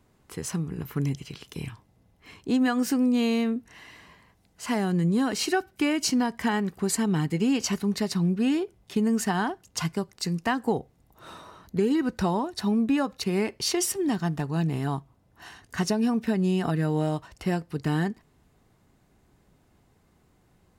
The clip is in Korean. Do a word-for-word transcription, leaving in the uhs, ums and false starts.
선물로 보내드릴게요. 이명숙님 사연은요. 실업계 진학한 고삼 아들이 자동차 정비 기능사 자격증 따고 내일부터 정비업체에 실습 나간다고 하네요. 가정 형편이 어려워 대학보단